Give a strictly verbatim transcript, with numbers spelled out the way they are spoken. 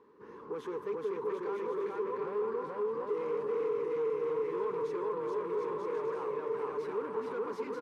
o en su efecto ecológico de módulos de